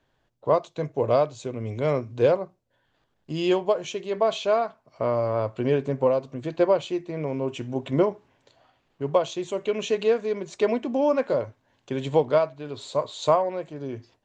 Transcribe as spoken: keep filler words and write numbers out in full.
Quatro temporadas, se eu não me engano, dela. E eu, ba- eu cheguei a baixar a primeira temporada, até baixei, tem no notebook meu. Eu baixei, só que eu não cheguei a ver, mas disse que é muito boa, né, cara? Aquele advogado dele, o Sa- Sal, né? Aquele.